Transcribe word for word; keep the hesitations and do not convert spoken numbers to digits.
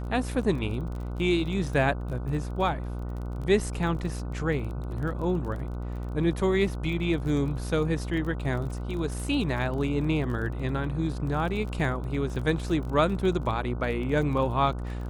As for the name, he had used that of his wife, Viscountess Drane, in her own right, a notorious beauty of whom, so history recounts, he was senilely enamored, and on whose naughty account he was eventually run through the body by a young Mohawk